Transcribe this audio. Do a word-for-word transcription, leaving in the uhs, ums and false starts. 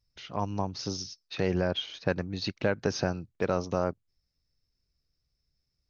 anlamsız şeyler. Yani müzikler desen biraz daha